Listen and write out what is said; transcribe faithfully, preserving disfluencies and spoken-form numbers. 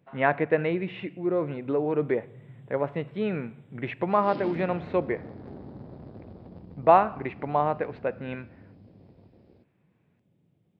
nějaké té nejvyšší úrovni dlouhodobě, tak vlastně tím, když pomáháte už jenom sobě, ba, když pomáháte ostatním,